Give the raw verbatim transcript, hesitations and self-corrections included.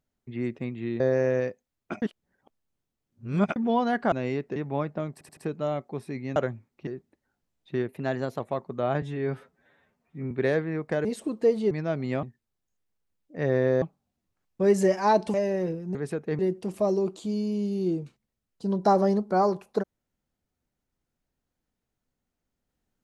Entendi, entendi. É, não é bom, né, cara? E é bom então que você tá conseguindo, cara, que você finalizar essa faculdade. Eu, em breve eu quero Nem escutei de. terminar a minha, ó. É, Pois é. Ah, tu, é, ver se eu termino. tu falou que, que não tava indo pra aula, tu